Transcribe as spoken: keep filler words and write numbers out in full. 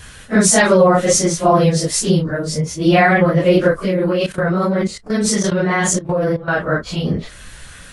From several orifices, volumes of steam rose into the air, and when the vapor cleared away for a moment, glimpses of a mass of boiling mud were obtained.